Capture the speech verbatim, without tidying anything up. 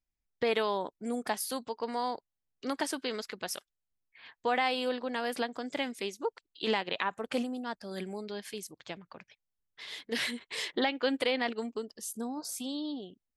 pero nunca supo cómo, nunca supimos qué pasó. Por ahí alguna vez la encontré en Facebook y la agregué. Ah, porque eliminó a todo el mundo de Facebook, ya me acordé. La encontré en algún punto. No, sí.